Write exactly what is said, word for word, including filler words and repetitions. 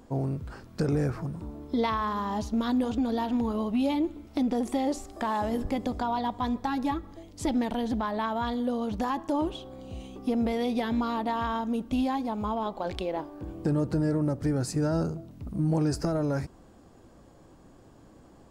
un teléfono. Las manos no las muevo bien, entonces cada vez que tocaba la pantalla se me resbalaban los datos y en vez de llamar a mi tía llamaba a cualquiera. De no tener una privacidad, molestar a la gente.